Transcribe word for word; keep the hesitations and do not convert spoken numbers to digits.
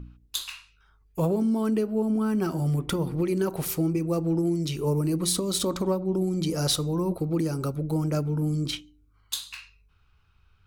Obummonde bw'omwana omuto bulina kufumbibwa bulungi olwo ne busoosootolwa bulungi asobole okubulya nga bugonda bulungi.